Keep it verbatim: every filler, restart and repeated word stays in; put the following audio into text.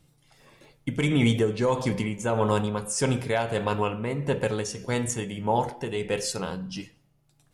I primi videogiochi utilizzavano animazioni create manualmente per le sequenze di morte dei personaggi.